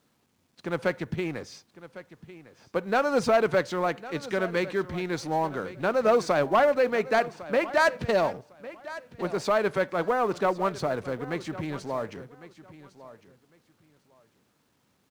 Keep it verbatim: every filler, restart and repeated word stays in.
It's going to affect your penis. It's going to affect your penis. But none of the side effects are like, it's going to make your penis longer. None of those side. Why don't they make that, make that pill with the side effect like, well, it's got one side effect. It makes your penis larger. It makes your penis larger.